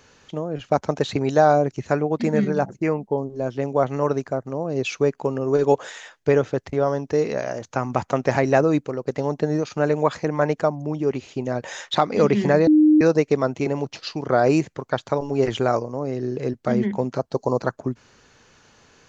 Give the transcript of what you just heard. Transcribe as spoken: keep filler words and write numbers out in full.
¿no? Es bastante similar, quizás luego tiene Ujú. relación con las lenguas nórdicas, ¿no? Eh, sueco, noruego, pero efectivamente eh, están bastante aislados y por lo que tengo entendido es una lengua germánica muy original. O sea, original Ujú. en el sentido de que mantiene mucho su raíz porque ha estado muy aislado, ¿no? El, el país, Ujú. contacto con otras culturas.